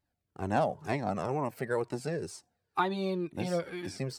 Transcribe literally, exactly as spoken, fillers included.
I know. Hang on. I want to figure out what this is. I mean, this, you know, it seems